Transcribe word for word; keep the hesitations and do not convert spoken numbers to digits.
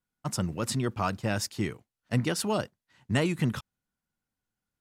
on what's in your podcast queue. And guess what? Now you can